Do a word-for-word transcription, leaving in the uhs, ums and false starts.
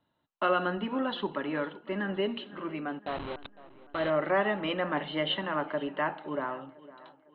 A la mandíbula superior tenen dents rudimentàries, però rarament emergeixen a la cavitat oral.